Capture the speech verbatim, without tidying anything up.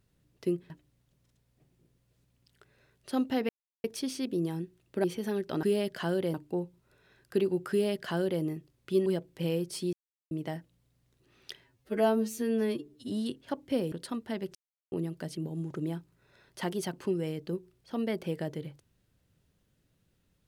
등 천팔백칠십이 년 브라운이 세상을 떠나 그의 가을에 났고 그리고 그의 가을에는 비노협회의 지휘자입니다. 브람스는 이 협회에 천팔백칠십오 년까지 머무르며 자기 작품 외에도 선배 대가들의